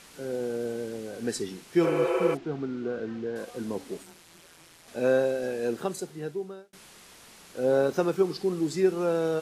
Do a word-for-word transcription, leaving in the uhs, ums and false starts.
مساجين فيهم المسكون وفيهم الموقوف. الخمسه في هذوما ثم فيهم شكون الوزير